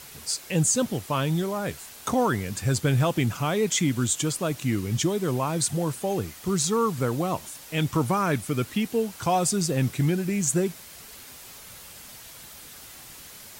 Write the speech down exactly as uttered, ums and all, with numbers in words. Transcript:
and simplifying your life. Corient has been helping high achievers just like you enjoy their lives more fully, preserve their wealth, and provide for the people, causes, and communities they